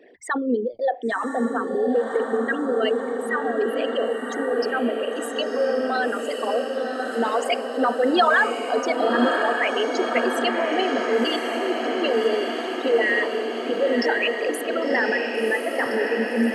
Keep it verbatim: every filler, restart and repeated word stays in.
Xong mình sẽ lập nhóm tầm khoảng bốn đến bốn năm người, xong rồi mình sẽ kiểu chui trong mấy cái escape room, nó sẽ có nó sẽ nó có nhiều lắm, ở trên ở Hà Nội nó phải đến chục cái escape room ấy mà cứ đi cũng nhiều rồi, thì là thì tôi mình chọn em cái escape room nào mà mà tất cả mọi người cùng